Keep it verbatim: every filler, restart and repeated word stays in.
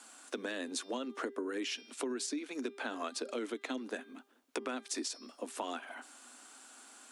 The man's one preparation for receiving the power to overcome them, the baptism of fire.